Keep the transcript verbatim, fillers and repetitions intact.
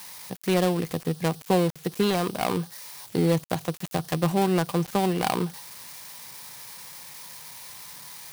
flera olika typer av tvångsbeteenden i ett sätt att försöka behålla kontrollen.